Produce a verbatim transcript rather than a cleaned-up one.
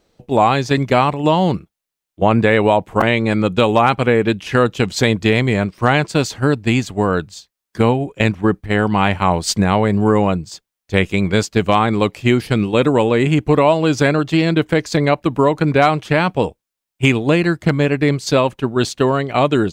lies in God alone. One day while praying in the dilapidated church of Saint Damien, Francis heard these words, "Go and repair my house, now in ruins." Taking this divine locution literally, he put all his energy into fixing up the broken-down chapel. He later committed himself to restoring others